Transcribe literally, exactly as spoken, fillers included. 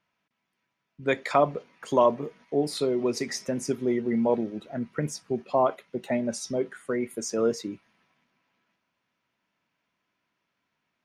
The Cub Club also was extensively remodeled, and Principal Park became a smoke-free facility.